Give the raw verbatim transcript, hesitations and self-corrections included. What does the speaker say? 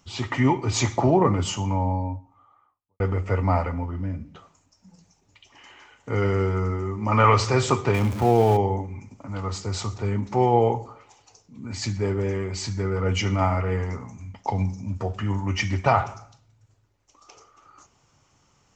Sicu- sicuro nessuno dovrebbe fermare il movimento. Eh, ma nello stesso tempo, nello stesso tempo si deve, si deve ragionare con un po' più lucidità.